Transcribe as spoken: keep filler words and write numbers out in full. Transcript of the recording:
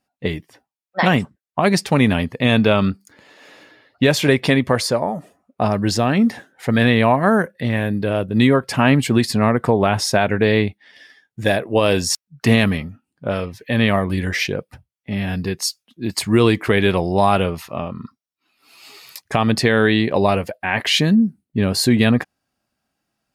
eighth. ninth. August twenty-ninth. And um, yesterday, Kenny Parcell uh, resigned from N A R, and uh, the New York Times released an article last Saturday that was damning of N A R leadership. And it's it's really created a lot of um, commentary, a lot of action. You know, Sue Yannick